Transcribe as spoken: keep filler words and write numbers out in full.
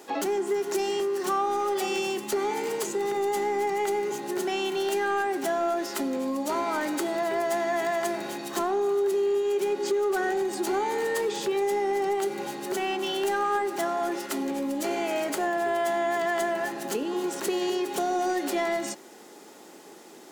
Visiting holy places, many are those who wander. Holy rituals worship, many are those who labor. These people just